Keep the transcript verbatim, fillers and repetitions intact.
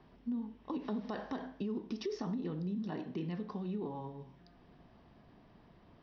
No. Oh, uh, but but you did you submit your name like they never call you or